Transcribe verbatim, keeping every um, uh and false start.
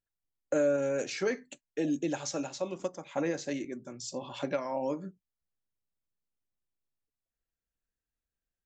آه شريك ال- اللي حصل اللي حصل له الفتره الحاليه سيء جدا الصراحه، حاجه عار.